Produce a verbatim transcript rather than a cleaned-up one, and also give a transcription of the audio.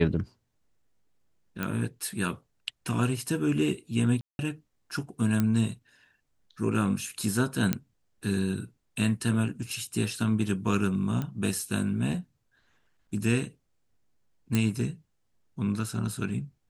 sevdim. Ya evet ya, tarihte böyle yemekler hep çok önemli rol almış ki zaten e, en temel üç ihtiyaçtan biri barınma, beslenme, bir de neydi? Onu da sana sorayım.